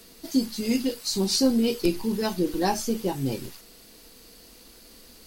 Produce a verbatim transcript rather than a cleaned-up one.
À d'altitude, son sommet est couvert de glace éternelle.